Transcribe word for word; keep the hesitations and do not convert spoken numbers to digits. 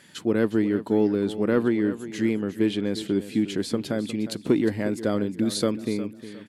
whatever your goal is, whatever your dream or vision is for the future, sometimes you need to put your hands down and do something